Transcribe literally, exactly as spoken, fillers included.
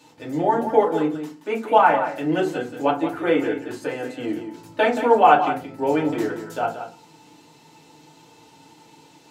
And more importantly, be quiet and listen to what the Creator is saying to you. Thanks for watching Growing Deer dot com.